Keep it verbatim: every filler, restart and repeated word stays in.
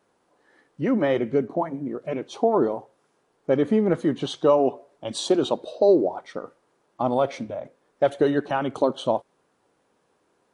You made a good point in your editorial that if even if you just go and sit as a poll watcher on election day, you have to go to your county clerk's office,